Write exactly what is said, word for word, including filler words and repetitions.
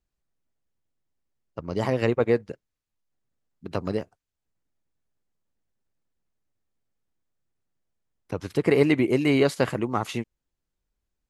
طب ما دي حاجه غريبه جدا. طب ما دي، طب تفتكر ايه اللي بي... ايه اللي يا اسطى يخليهم معفشين؟